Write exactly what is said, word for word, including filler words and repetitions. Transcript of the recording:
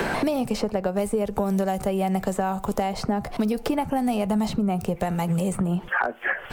Melyek esetleg a vezérgondolatai ennek az alkotásnak? Mondjuk kinek lenne érdemes mindenképpen megnézni? Hát